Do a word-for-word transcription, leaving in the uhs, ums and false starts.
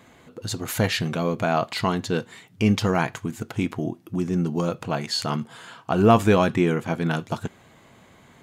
as a profession, go about trying to interact with the people within the workplace. Um, I love the idea of having a like a